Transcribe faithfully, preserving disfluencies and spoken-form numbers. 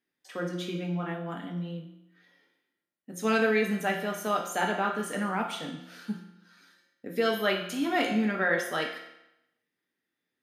towards achieving what I want and need. It's one of the reasons I feel so upset about this interruption. It feels like, damn it, universe, like,